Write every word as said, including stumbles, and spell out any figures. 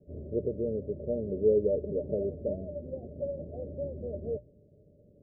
What they're doing is they're trying to wear out your whole thing.